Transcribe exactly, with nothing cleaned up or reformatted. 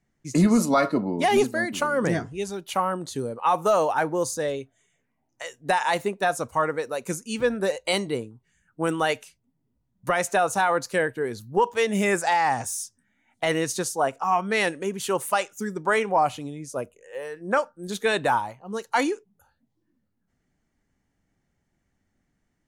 he's he was likable. Yeah, he's, he's very charming. Yeah. He has a charm to him. Although I will say that I think that's a part of it. Like, because even the ending when like Bryce Dallas Howard's character is whooping his ass, and it's just like, oh man, maybe she'll fight through the brainwashing, and he's like, eh, nope, I'm just gonna die. I'm like, are you?